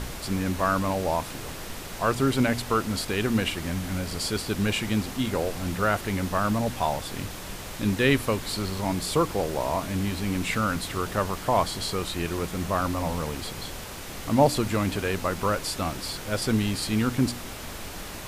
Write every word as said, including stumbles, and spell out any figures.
It's in the environmental law field. Arthur is an expert in the state of Michigan and has assisted Michigan's EGLE in drafting environmental policy, and Dave focuses on CERCLA law and using insurance to recover costs associated with environmental releases. I'm also joined today by Brett Stuntz, S M E's Senior Consultant